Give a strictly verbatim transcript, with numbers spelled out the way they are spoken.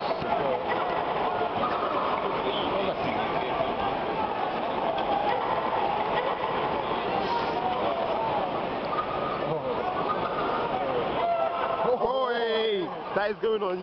That is going on.